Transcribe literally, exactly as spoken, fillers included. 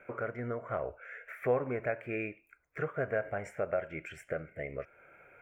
Cardio Know-how w formie takiej trochę dla Państwa bardziej przystępnej.